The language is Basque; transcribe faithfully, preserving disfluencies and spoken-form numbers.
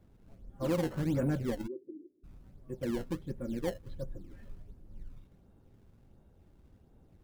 Zaborrek jari janariari gotzen du, eta jatetxeetan ere eskatzen du.